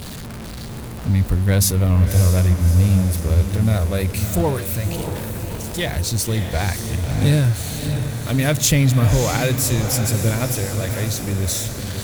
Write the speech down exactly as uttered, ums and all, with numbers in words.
I mean, progressive, I don't know what the hell that even means, but they're not like... forward thinking. Yeah, it's just laid back. You know? Yeah. I mean, I've changed my whole attitude since I've been out there. Like, I used to be this